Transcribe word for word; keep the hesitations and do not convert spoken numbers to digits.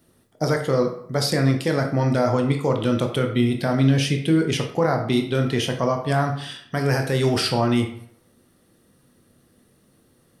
Ezekről beszélnénk, kérlek mondd el, hogy mikor dönt a többi hitelminősítő, és a korábbi döntések alapján meg lehet-e jósolni